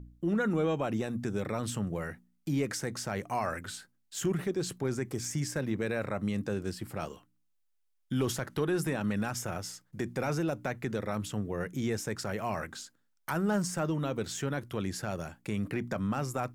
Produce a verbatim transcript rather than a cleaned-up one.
Una nueva variante de ransomware, E X X I Args, surge después de que CISA libera herramienta de descifrado. Los actores de amenazas detrás del ataque de ransomware E X X I Args han lanzado una versión actualizada que encripta más datos